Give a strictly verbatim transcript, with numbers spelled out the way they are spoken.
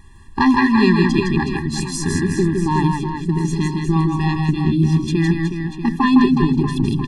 I hardly ever take my first sir, he replied, with his head thrown back in an easy chair. I find it bold of me.